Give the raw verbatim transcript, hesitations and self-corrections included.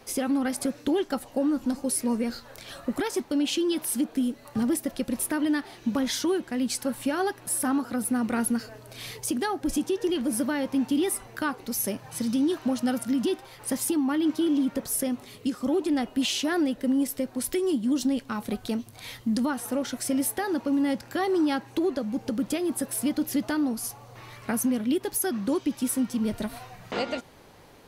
все равно растет только в комнатных условиях. Украсит помещение цветы. На выставке представлено большое количество фиалок самых разнообразных. Всегда у посетителей вызывают интерес кактусы. Среди них можно разглядеть совсем маленькие литопсы. Их родина – песчаная и каменистая пустыня Южной Африки. Два сросшихся листа напоминают камень, и оттуда будто бы тянется к свету цветонос. Размер литопса до пяти сантиметров. Это